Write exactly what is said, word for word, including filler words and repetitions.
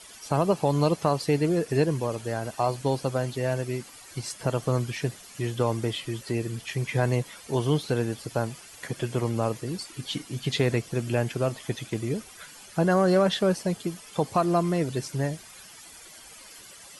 Sana da fonları tavsiye edebilir, ederim bu arada yani. Az da olsa bence yani bir hisse tarafını düşün. yüzde on beş, yüzde yirmi. Çünkü hani uzun süredir zaten kötü durumlardayız. İki, iki çeyrektir bilançolar da kötü geliyor. Hani ama yavaş yavaş sanki toparlanma evresine